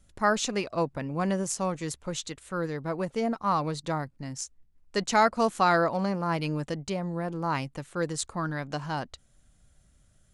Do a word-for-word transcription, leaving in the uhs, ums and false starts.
partially open. One of the soldiers pushed it further, but within all was darkness, the charcoal fire only lighting with a dim red light the furthest corner of the hut.